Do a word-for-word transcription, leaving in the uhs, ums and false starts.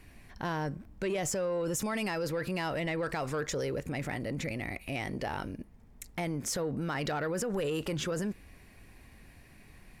Uh, but yeah, so this morning I was working out, and I work out virtually with my friend and trainer. And, um, and so my daughter was awake and she wasn't